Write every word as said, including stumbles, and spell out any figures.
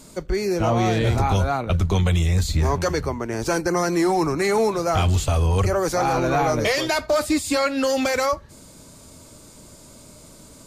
Te pide la vaina. Dale, tu, dale. A tu conveniencia. No, que a mi conveniencia. Esa gente no da ni uno, ni uno. Dale. Abusador. Quiero que salga dale, dale. En la posición número